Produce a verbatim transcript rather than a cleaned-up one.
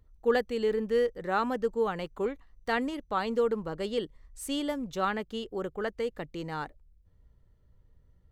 குளத்திலிருந்து ராமதுகு அணைக்குள் தண்ணீர் பாய்ந்தோடும் வகையில் சீலம் ஜானகி ஒரு குளத்தைக் கட்டினார்.